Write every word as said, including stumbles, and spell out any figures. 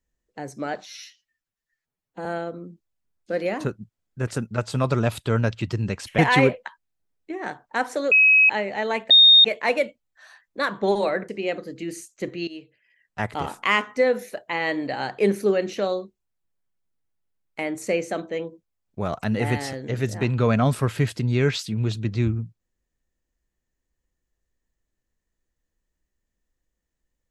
as much. Um, but yeah. So that's a, that's another left turn that you didn't expect. I, you would... Yeah, absolutely. I, I like that. I get, I get not bored to be able to do, to be active, uh, active and uh, influential and say something. Well, and if and, it's if it's yeah. been going on for fifteen years, you must be do.